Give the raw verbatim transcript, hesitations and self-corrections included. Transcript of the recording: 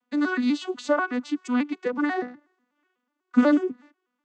그는 이 속사람에 집중했기 때문에 그는